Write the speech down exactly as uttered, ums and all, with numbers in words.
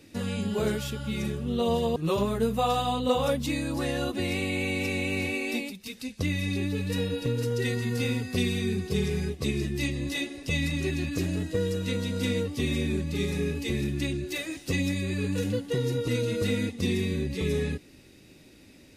We worship you, Lord, Lord of all, Lord, you will be.